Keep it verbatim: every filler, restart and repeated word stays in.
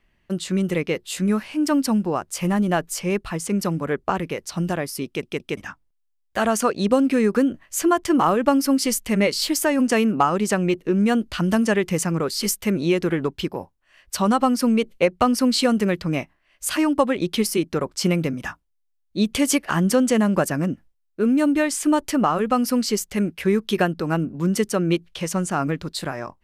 주민들에게 중요 행정정보와 재난이나 재해 발생 정보를 빠르게 전달할 수 있겠겠다. 따라서 이번 교육은 스마트 마을 방송 시스템의 실사용자인 마을이장 및 읍면 담당자를 대상으로 시스템 이해도를 높이고 전화방송 및 앱방송 시연 등을 통해 사용법을 익힐 수 있도록 진행됩니다. 이태직 안전재난과장은 읍면별 스마트 마을 방송 시스템 교육 기간 동안 문제점 및 개선 사항을 도출하여